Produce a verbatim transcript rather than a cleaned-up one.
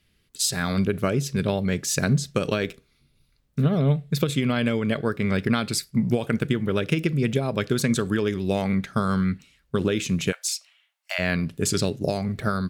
sound advice and it all makes sense. But like, I don't know, especially, you know, I know in networking, like you're not just walking up to people and be like, hey, give me a job. Like those things are really long-term relationships. And this is a long-term